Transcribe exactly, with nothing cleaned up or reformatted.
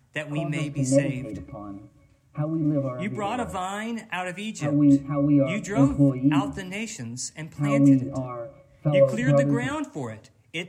that we may be saved. Upon how we live our you brought lives. A vine out of Egypt. How we, how we are you drove employees. Out the nations and planted it. You cleared the ground for it. It